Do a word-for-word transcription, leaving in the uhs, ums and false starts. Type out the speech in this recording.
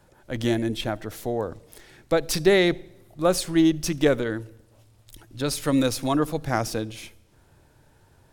again in chapter four. But today, let's read together just from this wonderful passage